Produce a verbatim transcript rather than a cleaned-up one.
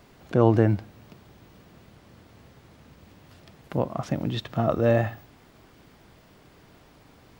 building. But I think we're just about there.